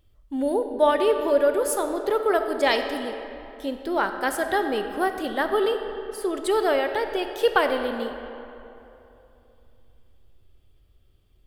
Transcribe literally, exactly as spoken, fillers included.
ମୁଁ ବଡ଼ି ଭୋରରୁ ସମୁଦ୍ର କୂଳକୁ ଯାଇଥିଲି, କିନ୍ତୁ ଆକାଶଟା ମେଘୁଆ ଥିଲା ବୋଲି ସୂର୍ଯ୍ୟୋଦୟଟା ଦେଖିପାରିଲିନି ।